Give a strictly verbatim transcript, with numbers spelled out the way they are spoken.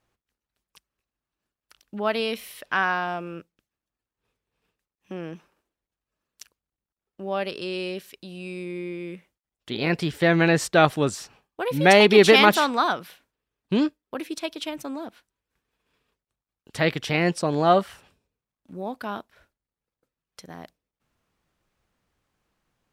What if, um, hmm, what if you... The anti-feminist stuff was what if you maybe take a, a bit much... on love? Hmm? What if you take a chance on love? Take a chance on love? Walk up to that